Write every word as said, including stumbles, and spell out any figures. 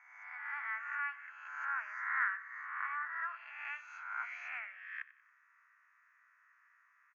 when I'm trying to enjoy a snack, I have no intention of sharing.